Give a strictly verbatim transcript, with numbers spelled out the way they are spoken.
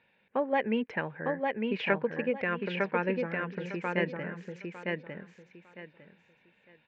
Oh, let me tell her. Oh, let me he struggled to get down from his father's arms since he said this. Since he said this.